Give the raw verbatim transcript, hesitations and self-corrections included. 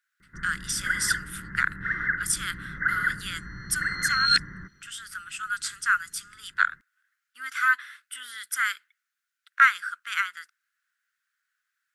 呃一些的幸福感，而且呃也增加了就是怎么说呢，成长的经历吧，因为他就是在爱和被爱的